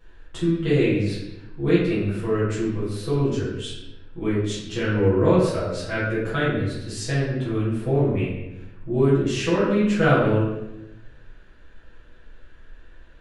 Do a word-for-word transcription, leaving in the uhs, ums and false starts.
two days waiting for a troop of soldiers, which General Rosas had the kindness to send to inform me would shortly travel